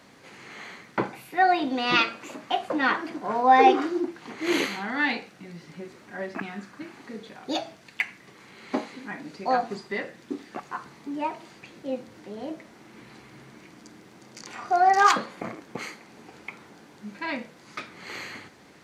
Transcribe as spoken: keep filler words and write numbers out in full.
Silly Max, it's not toy. All right, his, his, are his hands clean? Good job. Yep. All right, I'm going to take oh. off his bib. Uh, yep, his bib. Pull it off. Okay.